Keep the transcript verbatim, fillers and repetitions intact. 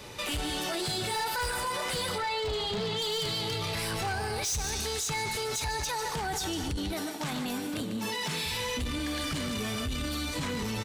给我一个粉红的回忆，我夏天夏天悄悄过去，依然怀念你。